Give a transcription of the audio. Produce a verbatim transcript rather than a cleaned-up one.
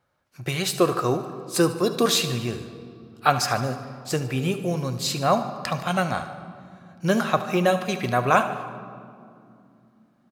बे स्ट'रखौ जोबोद दरसि नुयो। आं सानो जों बिनि उन उन सिङाव थांफानाङा। नों हाबहैना फैफिनाब्ला